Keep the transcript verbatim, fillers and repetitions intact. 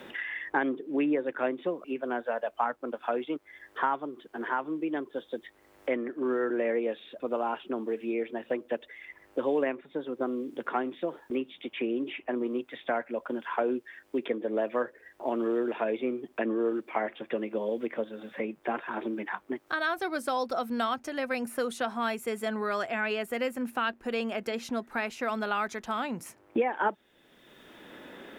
And we as a council, even as a Department of Housing, haven't and haven't been interested in rural areas for the last number of years. And I think that the whole emphasis within the council needs to change, and we need to start looking at how we can deliver on rural housing in rural parts of Donegal, because, as I say, that hasn't been happening. And as a result of not delivering social houses in rural areas, it is in fact putting additional pressure on the larger towns. Yeah, absolutely.